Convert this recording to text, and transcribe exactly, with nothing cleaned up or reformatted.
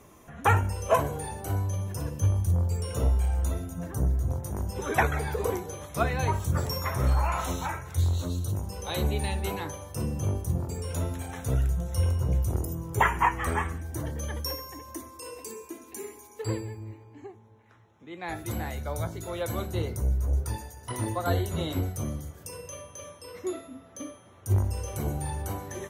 Hoy, hoy. Ay, hindi na, hindi na. Hindi na, hindi na. Ikaw kasi Kuya Gold eh. Pakainin.